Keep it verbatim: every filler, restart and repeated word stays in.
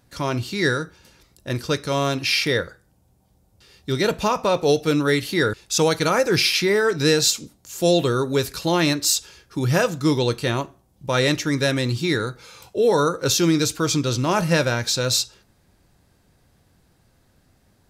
icon here and click on Share. You'll get a pop-up open right here. So I could either share this folder with clients who have Google account by entering them in here, or assuming this person does not have access,